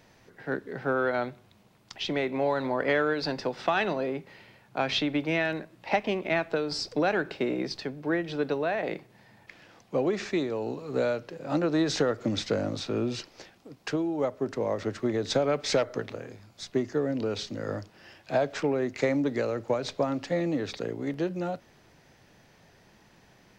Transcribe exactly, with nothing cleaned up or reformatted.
her, her um, she made more and more errors until finally uh, she began pecking at those letter keys to bridge the delay. Well, we feel that under these circumstances, two repertoires, which we had set up separately, speaker and listener, actually came together quite spontaneously. We did not